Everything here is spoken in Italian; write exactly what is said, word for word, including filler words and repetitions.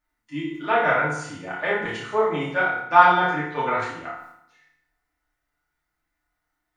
La garanzia è invece fornita dalla crittografia.